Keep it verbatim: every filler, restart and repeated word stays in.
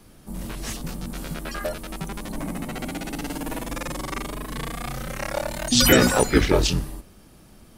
Scan abgeschlossen.